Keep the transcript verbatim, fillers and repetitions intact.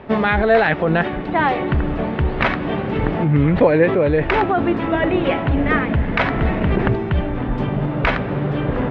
มากันหลายคนนะใช่สวยเลยสวยเลยเบอร์บิทเบอร์รี่อ่ะกินได้